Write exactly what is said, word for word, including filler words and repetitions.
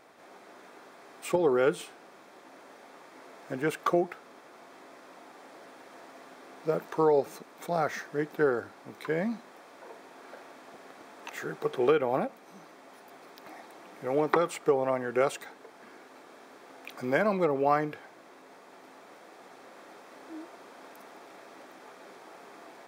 Solarez and just coat that pearl flash right there. Okay. Make sure you put the lid on it. You don't want that spilling on your desk. And then I'm going to wind